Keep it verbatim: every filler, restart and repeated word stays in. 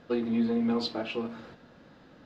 You can use any male spatula.